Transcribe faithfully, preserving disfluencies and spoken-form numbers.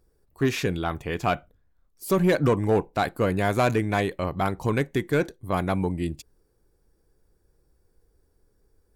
Christian làm thế thật. Xuất hiện đột ngột tại cửa nhà gia đình này ở bang Connecticut vào năm một nghìn chín trăm